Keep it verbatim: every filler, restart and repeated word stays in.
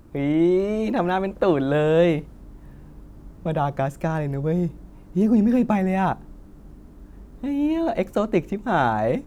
อีทำหน้าเป็นตูดเลยมาดากัสการ์เลยนะเว้ยเฮ้ยกูยังไม่เคยไปเลยอะเฮ้ยเอ็กโซติกชิบหาย